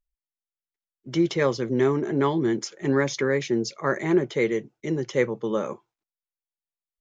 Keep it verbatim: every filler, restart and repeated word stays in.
Details of known annulments and restorations are annotated in the table below.